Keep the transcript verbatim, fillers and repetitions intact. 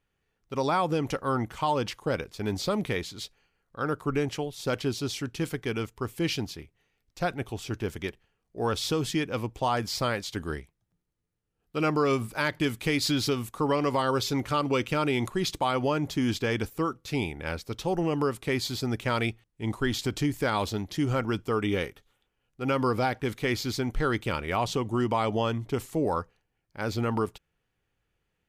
that allow them to earn college credits and, in some cases, earn a credential such as a Certificate of Proficiency, Technical Certificate, or Associate of Applied Science degree. The number of active cases of coronavirus in Conway County increased by one Tuesday to thirteen, as the total number of cases in the county increased to two thousand two hundred thirty-eight. The number of active cases in Perry County also grew by one to four, as the number of